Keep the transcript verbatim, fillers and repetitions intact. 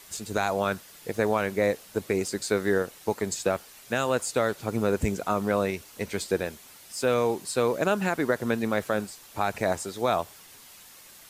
listen to that one if they want to get the basics of your booking stuff. Now let's start talking about the things I'm really interested in. So, so, and I'm happy recommending my friends' podcasts as well.